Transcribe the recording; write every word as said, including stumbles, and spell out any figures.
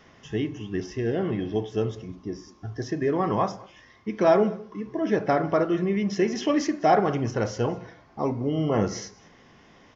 feitos desse ano e os outros anos que, que antecederam a nós, e claro, e projetaram para dois mil e vinte e seis e solicitaram à administração algumas